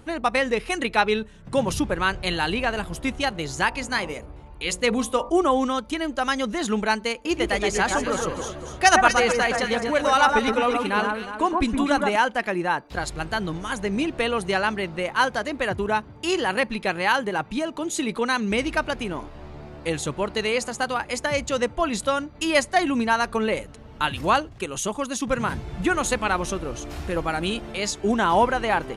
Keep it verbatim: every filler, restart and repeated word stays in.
en el papel de Henry Cavill como Superman en la Liga de la Justicia de Zack Snyder. Este busto uno a uno tiene un tamaño deslumbrante y detalles asombrosos. Cada parte está hecha de acuerdo a la película original, con pintura de alta calidad, trasplantando más de mil pelos de alambre de alta temperatura y la réplica real de la piel con silicona médica platino. El soporte de esta estatua está hecho de Polystone y está iluminada con L E D, al igual que los ojos de Superman. Yo no sé para vosotros, pero para mí es una obra de arte.